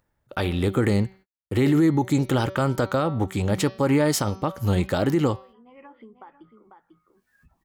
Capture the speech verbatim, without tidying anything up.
आयिल्ले कडेन railway booking क्लार्कान ताका बुकिंगाचे पर्याय सांगपाक न्हयकार दिलो.